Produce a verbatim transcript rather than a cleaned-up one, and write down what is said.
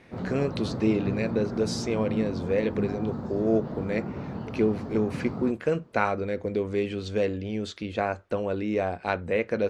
cantos dele, né? Das, das senhorinhas velhas, por exemplo, no coco, né? Porque eu, eu fico encantado, né? Quando eu vejo os velhinhos que já estão ali há, há décadas